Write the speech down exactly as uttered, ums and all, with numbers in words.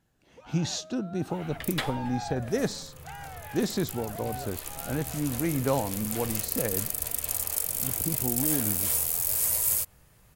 He stood before the people and he said, this, this is what God says. And if you read on what he said, the people really